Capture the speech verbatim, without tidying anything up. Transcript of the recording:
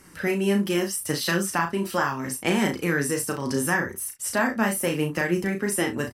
premium gifts to show-stopping flowers, and irresistible desserts. Start by saving thirty-three percent with